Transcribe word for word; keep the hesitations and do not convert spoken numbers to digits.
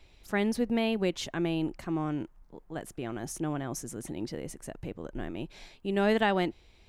friends with me, which, I mean, come on, let's be honest, no one else is listening to this except people that know me. You know that I went